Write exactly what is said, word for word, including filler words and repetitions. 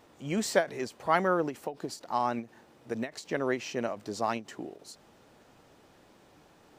U S E T is primarily focused on the next generation of design tools.